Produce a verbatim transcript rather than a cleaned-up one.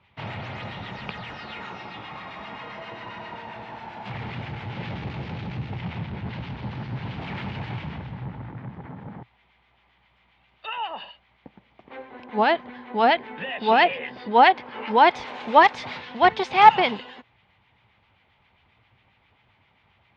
What? What? What? What? What? What? What just happened?